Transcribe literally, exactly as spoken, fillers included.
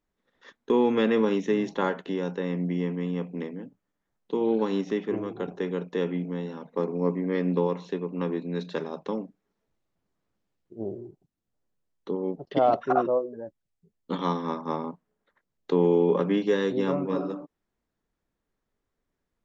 तो मैंने वहीं से ही स्टार्ट किया था, एमबीए में ही अपने में। तो वहीं से फिर मैं करते करते अभी मैं यहाँ पर हूँ। अभी मैं इंदौर से अपना बिजनेस चलाता हूँ। हम्म। तो अच्छा, ठीक आप था। इंदौर में रहते हाँ हाँ हाँ। तो अभी क्या है हैं? कि हम इंदौर में मतलब